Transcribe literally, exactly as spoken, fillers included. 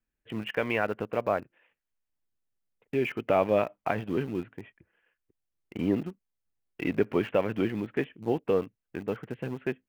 ritmo de caminhada até o trabalho. Eu escutava as duas músicas indo e depois escutava as duas músicas voltando. Então eu escutei essas músicas